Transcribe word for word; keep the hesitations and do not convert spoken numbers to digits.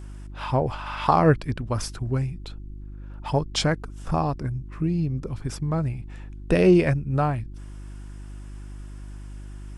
how hard it was to wait, how Jack thought and dreamed of his money day and night.